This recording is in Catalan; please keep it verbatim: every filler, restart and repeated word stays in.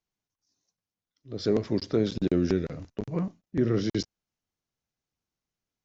La seva fusta és lleugera, tova i resistent.